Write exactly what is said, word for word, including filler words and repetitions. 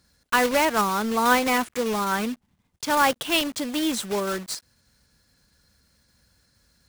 I read on, line after line, till I came to these words.